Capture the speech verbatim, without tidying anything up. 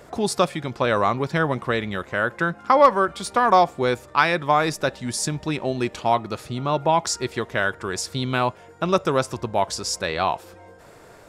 Cool stuff you can play around with here when creating your character. However, to start off with, I advise that you simply only toggle the female box if your character is female, and let the rest of the boxes stay off.